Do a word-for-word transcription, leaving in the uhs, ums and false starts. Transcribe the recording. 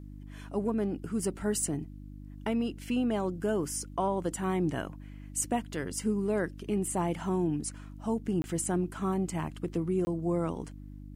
A woman who's a person. I meet female ghosts all the time, though. Specters who lurk inside homes, hoping for some contact with the real world.